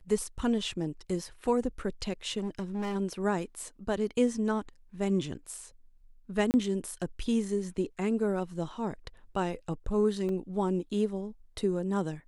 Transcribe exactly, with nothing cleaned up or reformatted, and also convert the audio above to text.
This punishment is for the protection of man's rights, but it is not vengeance. Vengeance appeases the anger of the heart by opposing one evil to another.